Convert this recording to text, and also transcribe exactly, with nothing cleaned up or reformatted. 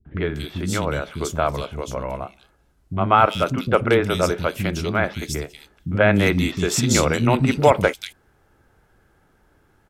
chiese il Signore, ascoltava la sua parola. Ma Marta, tutta presa dalle faccende domestiche, venne e disse: Signore, non ti importa